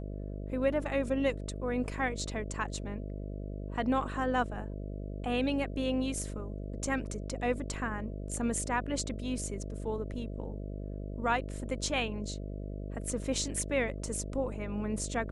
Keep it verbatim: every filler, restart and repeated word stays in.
who would have overlooked or encouraged her attachment, had not her lover, aiming at being useful, attempted to overturn some established abuses before the people, ripe for the change, had sufficient spirit to support him when struggling